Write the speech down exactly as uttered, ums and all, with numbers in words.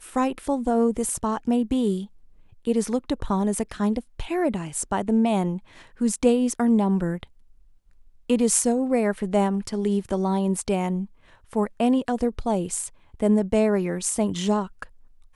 Frightful though this spot may be, it is looked upon as a kind of paradise by the men whose days are numbered. It is so rare for them to leave the lion's den for any other place than the barriers Saint Jacques